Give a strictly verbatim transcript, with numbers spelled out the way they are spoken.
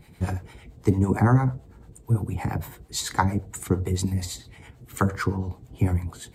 uh, the new era where we have Skype for business, virtual hearings.